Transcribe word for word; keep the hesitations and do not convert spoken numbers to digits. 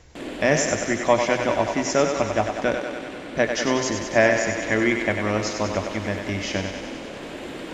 As a precaution, the officer conducted patrols in pairs and carried cameras for documentation.